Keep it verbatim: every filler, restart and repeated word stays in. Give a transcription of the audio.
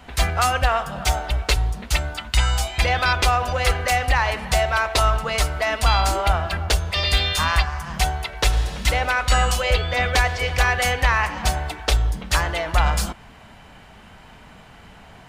Oh no. Them a come with them life, them a come with them all. Ah. Them a come with them logic and them life and them all.